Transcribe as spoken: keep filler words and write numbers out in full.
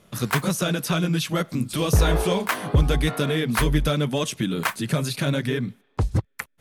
Du kannst deine Teile nicht rappen, du hast einen Flow und der geht daneben, so wie deine Wortspiele, die kann sich keiner geben.